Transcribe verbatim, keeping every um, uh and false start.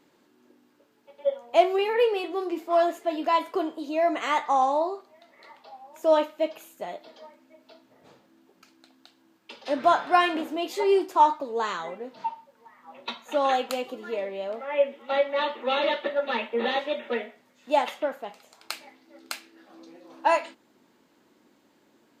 And we already made one before this, but you guys couldn't hear him at all. So I fixed it. And, but, Ryan, just make sure you talk loud. So, like, they can hear you. My, my mouth right up in the mic. Is that good for you? Yes, perfect. Alright.